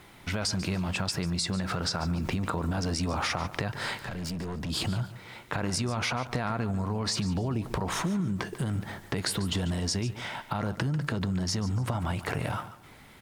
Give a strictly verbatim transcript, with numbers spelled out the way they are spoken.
Aș vrea să încheiem această emisiune fără să amintim că urmează ziua a șaptea, care e zi de odihnă, care ziua a șaptea are un rol simbolic profund în textul Genezei, arătând că Dumnezeu nu va mai crea.